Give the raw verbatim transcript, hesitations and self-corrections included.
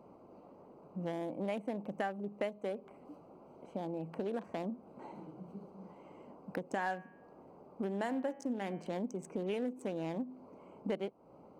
ונייתן כתב לי פתק שאני אקריא לכם. הוא כתב, Remember to mention, תזכרי לציין, that it,